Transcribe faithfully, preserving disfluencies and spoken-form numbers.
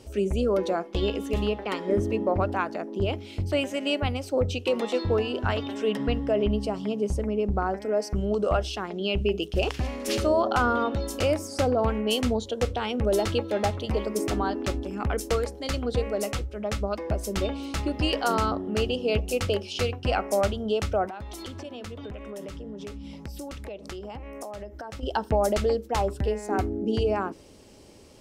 फ्रिजी हो जाती है, इसके लिए टैंगल्स भी बहुत आ जाती है। सो इसीलिए मैंने सोची कि मुझे कोई एक ट्रीटमेंट कर लेनी चाहिए जिससे मेरे बाल थोड़ा स्मूथ और शाइनियर भी दिखे। सो इस सैलून में मोस्ट ऑफ द टाइम वला के प्रोडक्ट ही ये लोग इस्तेमाल करते हैं और पर्सनली मुझे वला के प्रोडक्ट बहुत पसंद है क्योंकि uh, मेरे हेयर के टेक्सचर के अकॉर्डिंग ये product each and every product वला की मुझे सूट करती है और काफ़ी अफोर्डेबल प्राइस के साथ भी ये